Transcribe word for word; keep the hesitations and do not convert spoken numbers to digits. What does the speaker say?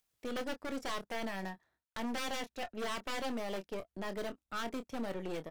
തിലകക്കുറി ചാർത്താനാണ് അന്താരാഷ്ട്ര വ്യാപാര മേളയ്ക്ക് നഗരം ആതിഥ്യമരുളിയത്.